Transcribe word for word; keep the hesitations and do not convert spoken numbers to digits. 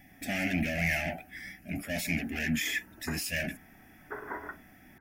time in going out and crossing the bridge to the sand.